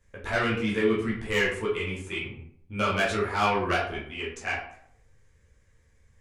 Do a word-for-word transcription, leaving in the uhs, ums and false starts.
Apparently they were prepared for anything, no matter how rapid the attack.